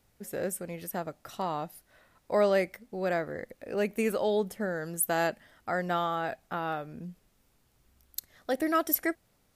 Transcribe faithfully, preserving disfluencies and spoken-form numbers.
when you just have a cough, or like whatever, like these old terms that are not um like they're not descriptive.